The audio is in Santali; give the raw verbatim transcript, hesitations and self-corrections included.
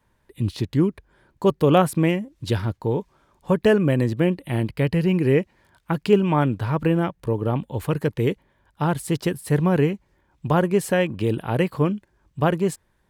ᱤᱱᱥᱴᱤᱴᱤᱭᱩᱴ ᱠᱚ ᱛᱚᱞᱟᱥ ᱢᱮ ᱡᱟᱦᱟᱠᱚ ᱦᱳᱴᱮᱞ ᱢᱮᱱᱮᱡᱢᱮᱱᱴ ᱮᱱᱰ ᱠᱮᱴᱮᱨᱤᱝ ᱨᱮ ᱟᱹᱠᱤᱞ ᱢᱟᱱ ᱫᱷᱟᱯ ᱨᱮᱱᱟᱜ ᱯᱨᱳᱜᱨᱟᱢ ᱚᱯᱷᱟᱨ ᱠᱟᱛᱮ ᱟᱨ ᱥᱮᱪᱮᱫ ᱥᱮᱨᱢᱟᱨᱮ ᱵᱟᱨᱜᱮᱥᱟᱭ ᱜᱮᱞ ᱟᱨᱮ ᱠᱷᱚᱱ ᱵᱟᱨᱜᱮᱥᱟᱭ